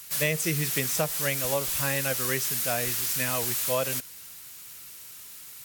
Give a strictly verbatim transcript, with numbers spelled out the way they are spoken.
Nancy, who's been suffering a lot of pain over recent days, is now with God. And